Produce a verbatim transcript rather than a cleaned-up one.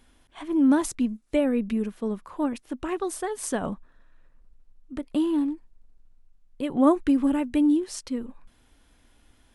Heaven must be very beautiful, of course. The Bible says so. But, Anne, it won't be what I've been used to.